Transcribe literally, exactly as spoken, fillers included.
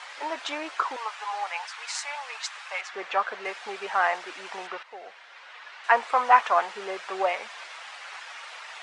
In the dewy cool of the mornings, we soon reached the place where Jock had left me behind the evening before, and from that on he led the way.